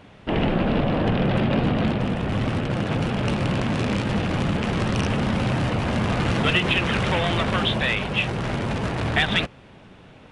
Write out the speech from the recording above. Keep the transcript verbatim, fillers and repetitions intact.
Good engine control on the first stage. Passing.